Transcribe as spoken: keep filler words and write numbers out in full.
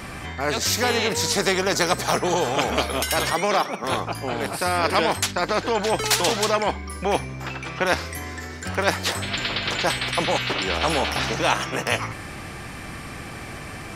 아, 시간이 좀 지체되길래 제가 바로 야 담어라. 어. 어. 자 담어. 자 또 뭐 또 뭐 담어. 뭐 그래 그래. 자 담어. 담어. 그거 안 해.